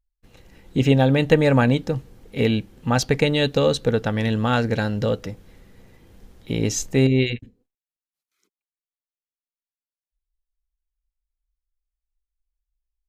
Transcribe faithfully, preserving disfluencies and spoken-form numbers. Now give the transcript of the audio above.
Y finalmente mi hermanito, el más pequeño de todos, pero también el más grandote. Este,